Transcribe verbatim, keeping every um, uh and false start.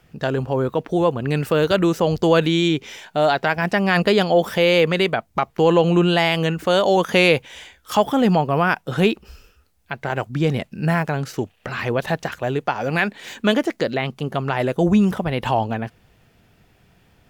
จาเรม พาวเวลก็พูดว่าเหมือนเงินเฟ้อก็ดูทรงตัวดีเอ่ออัตราการจ้างงานก็ยังโอเคไม่ได้แบบปรับตัวลงรุนแรงเงินเฟ้อโอเคเขาก็เลยมองกันว่าเฮ้ยอัตราดอกเบี้ยเนี่ยน่ากำลังสู่ปลายวัฏจักรแล้วหรือเปล่าดังนั้นมันก็จะเกิดแรงเก็งกำไรแล้วก็วิ่งเข้าไปในทองกันนะ